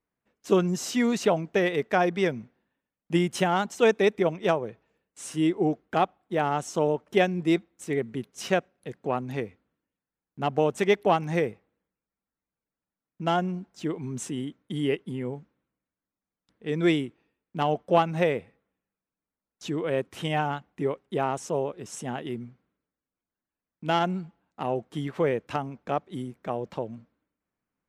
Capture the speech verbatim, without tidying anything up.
遵守上帝的诫命，而且最最重要的是有甲耶稣建立一个密切的关系。若无这个关系，咱就唔是伊的羊。因为若有关系，就会听到耶稣的声音，咱也有机会通甲伊沟通。